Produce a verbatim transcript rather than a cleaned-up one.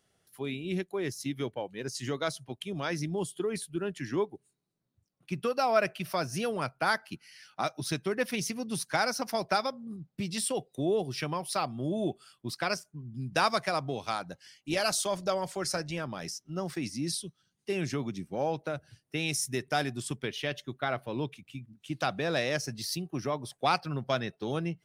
Foi irreconhecível o Palmeiras, se jogasse um pouquinho mais, e mostrou isso durante o jogo, que toda hora que fazia um ataque, a, o setor defensivo dos caras só faltava pedir socorro, chamar o SAMU, os caras davam aquela borrada, e era só dar uma forçadinha a mais. Não fez isso, tem o jogo de volta, tem esse detalhe do superchat que o cara falou, que, que, que tabela é essa de cinco jogos, quatro no Panetone,